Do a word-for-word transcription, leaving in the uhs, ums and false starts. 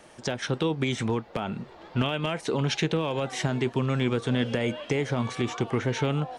চারশত বিশ ভোট পান। নয় মার্চ অনুষ্ঠিত অবাধ শান্তিপূর্ণ নির্বাচনের দায়িত্বে সংশ্লিষ্ট প্রশাসন